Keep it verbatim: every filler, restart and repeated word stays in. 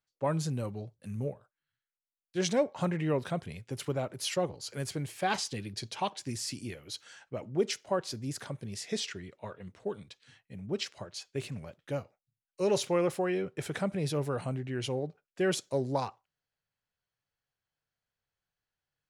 Barnes and Noble, and more. There's no hundred-year-old company that's without its struggles, and it's been fascinating to talk to these C E Os about which parts of these companies' history are important and which parts they can let go. A little spoiler for you, if a company is over one hundred years old, there's a lot